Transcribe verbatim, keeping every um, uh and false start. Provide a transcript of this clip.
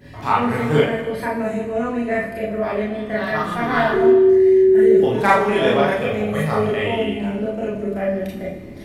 Usando económicas que probablemente alcanzaron. ผมกล้าพูดเลยว่าถ้าเกิดผมไม่ทำไอ้